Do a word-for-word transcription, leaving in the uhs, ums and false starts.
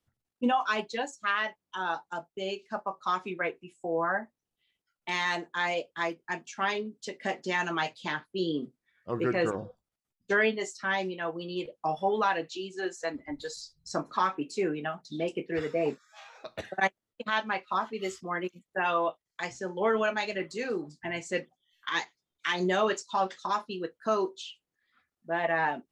You know, I just had a, a big cup of coffee right before, and I, I, I'm trying to cut down on my caffeine oh, because good girl. During this time, you know, we need a whole lot of Jesus and, and just some coffee too, you know, to make it through the day. But I had my coffee this morning. So I said, Lord, what am I going to do? And I said, I, I know it's called Coffee with Coach, but um,